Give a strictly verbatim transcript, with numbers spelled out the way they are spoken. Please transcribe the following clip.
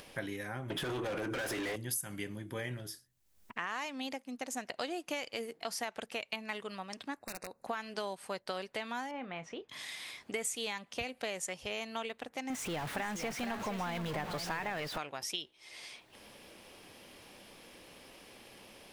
calidad, muchos jugadores brasileños también muy buenos. Ay, mira qué interesante. Oye, y que, eh, o sea, porque en algún momento me acuerdo cuando fue todo el tema de Messi, decían que el P S G no le pertenecía a Francia, sino como a Emiratos Árabes o algo así.